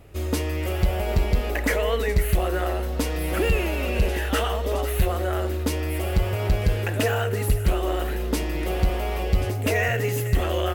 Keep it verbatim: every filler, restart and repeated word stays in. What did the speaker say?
I call him Father, Abba Father. I got this power, get this power.